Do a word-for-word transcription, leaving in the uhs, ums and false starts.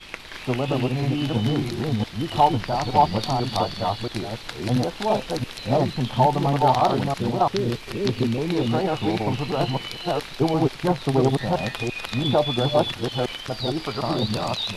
deliver within the community. You call the shots off the time podcast with you. And guess what? Now you can call them under hard enough to well. If you made your trainer free from progressive, it was just the way it was said. You tell progressive to pay for driving.